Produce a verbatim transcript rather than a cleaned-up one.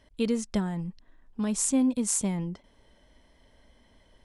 It is done. My sin is sinned.